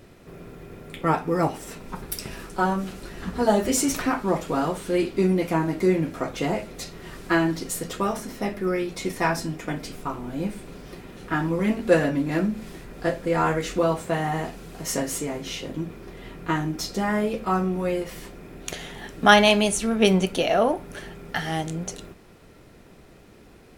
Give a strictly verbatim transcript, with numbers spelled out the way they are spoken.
Right, we're off. Um, hello, this is Pat Rodwell for the Unagana Guna project, and it's the twelfth of February two thousand twenty-five, and we're in Birmingham at the Irish Welfare Association, and today I'm with... My name is Ravinda Gill, and